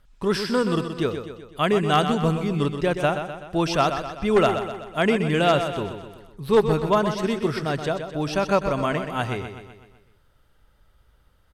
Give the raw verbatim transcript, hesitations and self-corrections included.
कृष्ण नृत्य आणि नादुभंगी नृत्याचा पोशाख पिवळा आणि निळा असतो, जो भगवान श्रीकृष्णाच्या पोशाखाप्रमाणे आहे.